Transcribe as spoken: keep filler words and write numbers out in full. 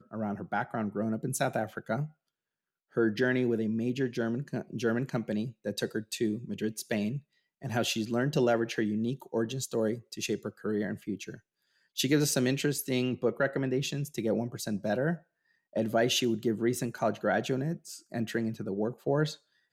around her background growing up in South Africa, her journey with a major German German company that took her to Madrid, Spain, and how she's learned to leverage her unique origin story to shape her career and future. She gives us some interesting book recommendations to get one percent better, advice she would give recent college graduates entering into the workforce,